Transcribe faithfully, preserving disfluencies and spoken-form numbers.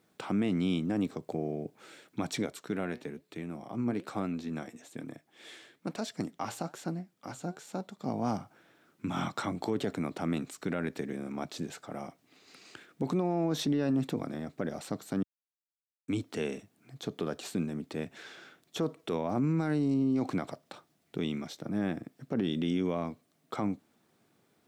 ために何かこう街が作られてるっていうのはあんまり感じないですよね。まあ、確かに浅草ね浅草とかはまあ観光客のために作られてるような街ですから、僕の知り合いの人がねやっぱり浅草に見てちょっとだけ住んでみてちょっとあんまり良くなかったと言いましたね。やっぱり理由は観